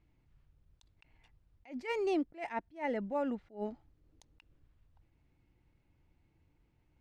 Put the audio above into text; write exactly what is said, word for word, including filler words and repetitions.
Edze nim kple apia le bɔlu ƒom.